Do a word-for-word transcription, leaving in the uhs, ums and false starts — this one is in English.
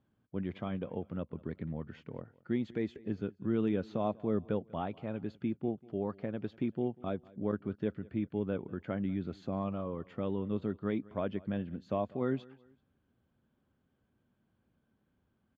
when you're trying to open up a brick and mortar store. GreenSpace is a, really a software built by cannabis people for cannabis people. I've worked with different people that were trying to use Asana or Trello, and those are great project management softwares.